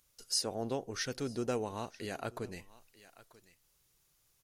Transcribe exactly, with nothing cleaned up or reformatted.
se rendant au château d'Odawara et à Hakone.